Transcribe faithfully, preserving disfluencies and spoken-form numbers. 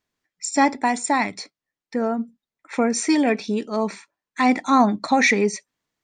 Side by side, the facility of add-on courses